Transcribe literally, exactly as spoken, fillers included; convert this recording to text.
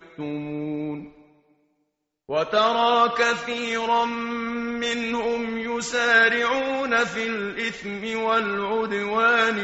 يكتمون وترى كثيرا منهم يسارعون في الإثم والعدوان